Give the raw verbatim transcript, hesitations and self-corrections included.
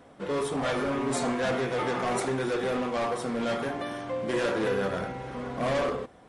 तो उस माइग्रेन को समझा के करके काउंसलिंग के जरिए उन्हें वापस मिला के भेजा दिया जा रहा है। और